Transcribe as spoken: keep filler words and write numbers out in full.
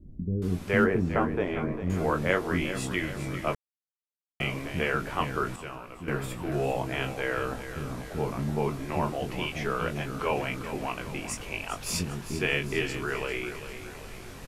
There is something for every student of their comfort zone of their school and their quote-unquote normal teacher and going to one of these camps. It is really